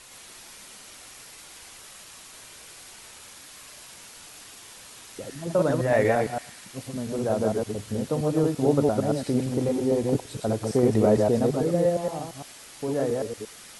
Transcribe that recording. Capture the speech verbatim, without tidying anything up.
Channel तो बन जाएगा, उसमें कोई ज़्यादा दिक्कत नहीं। तो मुझे वो बताना, स्ट्रीम के लिए मुझे कुछ अलग से डिवाइस लेना पड़ेगा या हो जाएगा?